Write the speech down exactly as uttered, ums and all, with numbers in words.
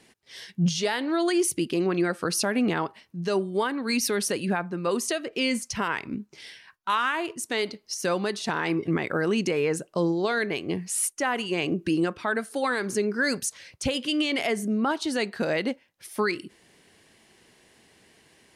Generally speaking, when you are first starting out, the one resource that you have the most of is time. I spent so much time in my early days learning, studying, being a part of forums and groups, taking in as much as I could free.